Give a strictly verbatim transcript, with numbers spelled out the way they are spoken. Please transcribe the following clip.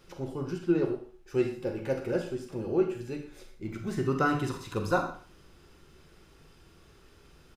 tu contrôles juste le héros. Tu avais quatre classes, tu choisissais ton héros et tu faisais. Et du coup, c'est Dota un qui est sorti comme ça.